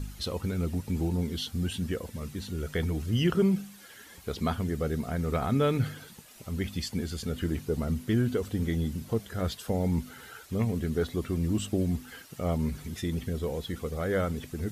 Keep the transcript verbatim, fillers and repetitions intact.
es auch in einer guten Wohnung ist, müssen wir auch mal ein bisschen renovieren. Das machen wir bei dem einen oder anderen. Am wichtigsten ist es natürlich bei meinem Bild auf den gängigen Podcast-Formen, ne, und im Westlotto Newsroom. Ähm, ich sehe nicht mehr so aus wie vor drei Jahren. Ich bin